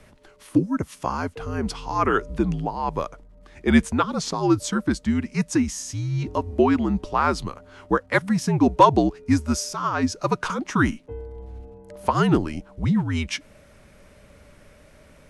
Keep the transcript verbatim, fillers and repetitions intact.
four to five times hotter than lava. And it's not a solid surface, dude. It's a sea of boiling plasma, where every single bubble is the size of a country. Finally, we reach